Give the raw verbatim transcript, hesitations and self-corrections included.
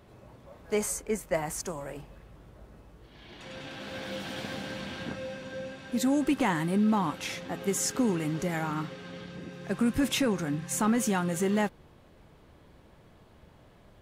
This is their story. It all began in March at this school in Deraa. A group of children, some as young as eleven,